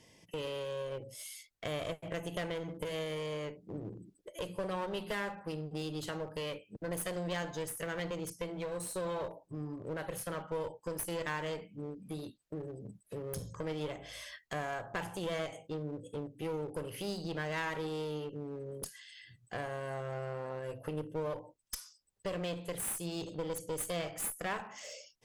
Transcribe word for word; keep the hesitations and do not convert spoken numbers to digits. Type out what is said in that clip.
che è, è praticamente mh, economica, quindi diciamo che non essendo un viaggio estremamente dispendioso, mh, una persona può considerare mh, di, mh, mh, come dire, eh, partire in, in più con i figli magari, mh, eh, quindi può permettersi delle spese extra.